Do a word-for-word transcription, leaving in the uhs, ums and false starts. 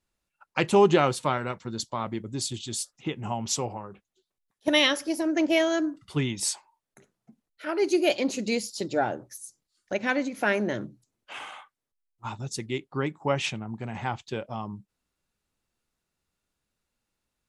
I told you I was fired up for this, Bobby, but this is just hitting home so hard. Can I ask you something, Caleb? Please. How did you get introduced to drugs? Like, how did you find them? Wow, that's a great question. I'm going to have to, um,